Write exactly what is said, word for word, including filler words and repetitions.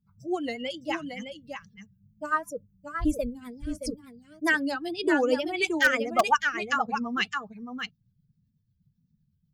พูดเลยและอีกอย่างและอีกอย่างนะล่าสุดพรีเซนต์งานล่าสุดนางยังไม่ได้ดูเลยยังไม่ได้ดูอ่านเลยบอกว่าอ่านแล้วบอกว่าเอาใหม่เอาไปทำมาใหม่